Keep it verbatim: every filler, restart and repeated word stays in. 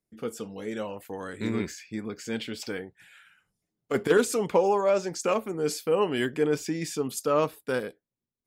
put some weight on for it. He mm. looks he looks interesting. But there's some polarizing stuff in this film. You're gonna see some stuff that